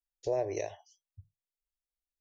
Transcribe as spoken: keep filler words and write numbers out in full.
Flavia.